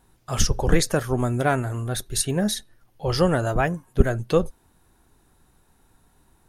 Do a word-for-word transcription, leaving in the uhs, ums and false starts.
Els socorristes romandran en les piscines o zona de bany durant tot